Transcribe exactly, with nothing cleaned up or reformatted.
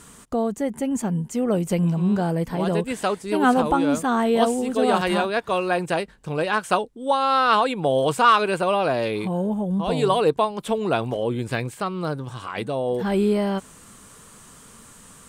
個即係精神焦慮症咁㗎，你睇到或者啲手指好醜樣，崩晒啊！我試過又係有一個靚仔同你握手，哇！可以磨砂嗰隻手攞嚟，好恐怖，可以攞嚟幫沖涼磨完成身啊，鞋到。係啊。